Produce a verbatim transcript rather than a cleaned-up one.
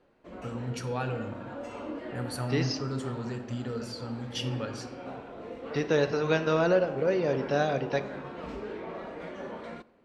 Juego mucho Valorant. Me gustan Sí, mucho los juegos de tiros, son muy chimbas. sí, todavía estás jugando Valorant, bro, y ahorita, ahorita